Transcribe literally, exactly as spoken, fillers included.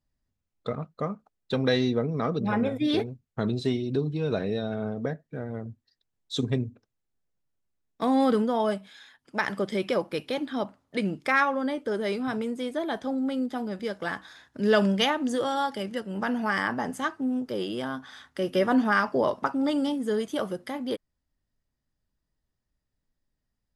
có có trong đây vẫn nói bình Hòa thường nè, Minzy ấy. kiểu Hòa Minzy đúng với lại à, bác à, Xuân Hinh. Ồ đúng rồi. Bạn có thấy kiểu cái kết hợp đỉnh cao luôn ấy. Tớ thấy Hòa Minzy rất là thông minh trong cái việc là lồng ghép giữa cái việc văn hóa, bản sắc, cái ờ, cái cái văn hóa của Bắc Ninh ấy, giới thiệu về các địa